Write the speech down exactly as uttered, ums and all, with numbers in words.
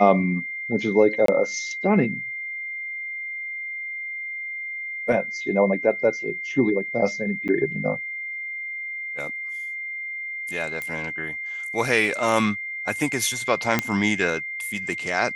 um, which is like a, a stunning events, you know, and like that that's a truly like fascinating period, you know. Yeah. Yeah, definitely agree. Well, hey, um, I think it's just about time for me to feed the cat.